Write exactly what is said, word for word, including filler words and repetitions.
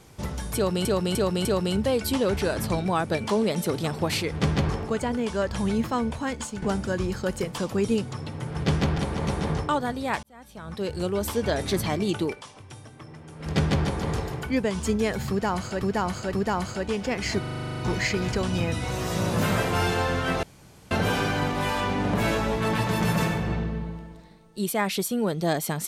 九名九名九名九名被拘留者从墨尔本公园酒店获释。国家内阁统一放宽新冠隔离和检测规定。澳大利亚加强对俄罗斯的制裁力度。日本纪念福岛核福岛核福岛核电站事故十一周年。以下是新闻的详细。